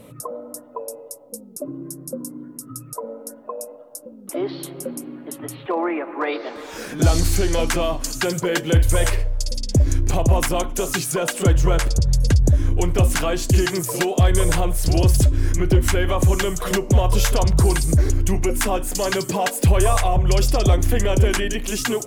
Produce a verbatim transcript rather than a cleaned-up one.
This is the story of Raven. Langfinger da, sein Beyblade weg. Papa sagt, dass ich sehr straight rap. Und das reicht gegen so einen Hanswurst mit dem Flavor von nem Club Mate Stammkunden. Du bezahlst meine Parts teuer, Armleuchter, Langfinger, der lediglich ne